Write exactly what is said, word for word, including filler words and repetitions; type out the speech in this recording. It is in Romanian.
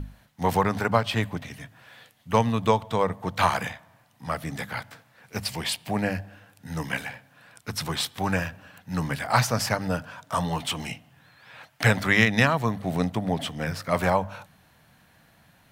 Mă vor întreba ce e cu tine. Domnul doctor cu tare m-a vindecat. Îți voi spune numele. Îți voi spune numele. Asta înseamnă a mulțumi. Pentru ei, neavând cuvântul mulțumesc, aveau